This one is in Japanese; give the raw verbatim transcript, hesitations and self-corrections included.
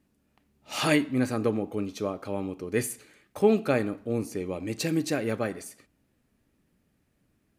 はい、皆さんどうもこんにちは、川本です。今回の音声はめちゃめちゃやばいです。